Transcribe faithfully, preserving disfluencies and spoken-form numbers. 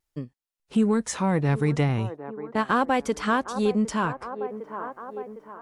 He works hard every day. Er arbeitet hart jeden Tag.